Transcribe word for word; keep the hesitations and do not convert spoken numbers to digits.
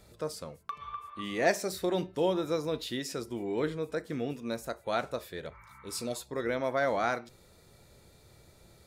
computação. E essas foram todas as notícias do Hoje no Tecmundo nesta quarta-feira. Esse nosso programa vai ao ar